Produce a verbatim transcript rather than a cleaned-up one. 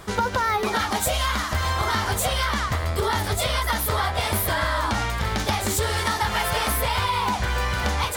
Papai, uma gotinha, uma gotinha, duas gotinhas da sua atenção. dez de julho não dá pra esquecer.